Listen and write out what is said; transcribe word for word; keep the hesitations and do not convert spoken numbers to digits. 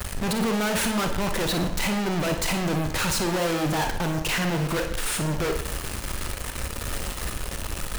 I took a knife from my pocket and tendon by tendon cut away that uncanny grip from both.